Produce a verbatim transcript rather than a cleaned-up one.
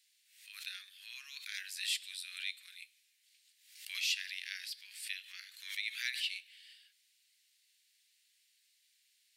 آدم‌ها رو ارزش گذاری کنیم، با شریعت، با فقه و احکام بگیم هر کی